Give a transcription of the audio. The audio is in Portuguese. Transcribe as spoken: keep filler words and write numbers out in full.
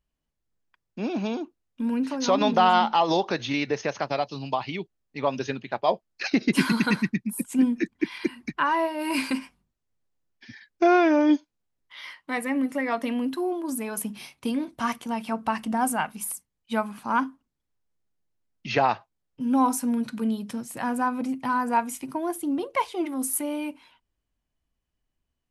Uhum. Muito legal Só não dá mesmo. a louca de descer as cataratas num barril, igual no descendo do Pica-Pau. Sim. Ah, é. Ai, ai. Mas é muito legal. Tem muito museu, assim. Tem um parque lá que é o Parque das Aves. Já ouviu falar? Já. Nossa, muito bonito. As árvores, as aves ficam assim, bem pertinho de você.